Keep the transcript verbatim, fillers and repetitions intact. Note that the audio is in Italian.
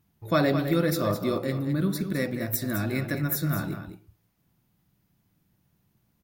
quale miglior esordio e numerosi premi nazionali e internazionali.